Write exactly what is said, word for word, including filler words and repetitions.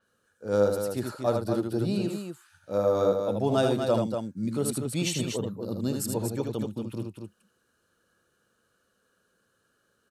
е, з таких арт-директорів, е, або навіть там, там мікроскопічних, одних з багатьох там